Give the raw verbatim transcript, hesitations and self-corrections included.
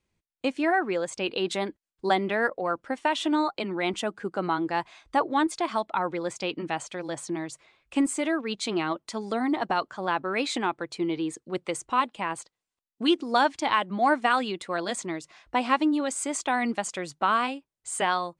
If you're a real estate agent, lender, or professional in Rancho Cucamonga that wants to help our real estate investor listeners, consider reaching out to learn about collaboration opportunities with this podcast. We'd love to add more value to our listeners by having you assist our investors buy, sell,